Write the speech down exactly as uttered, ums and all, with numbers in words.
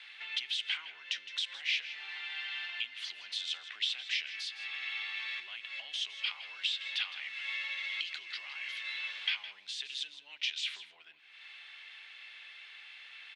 gives power to expression, influences our perceptions. Light also powers time. EcoDrive, powering citizen watches for more than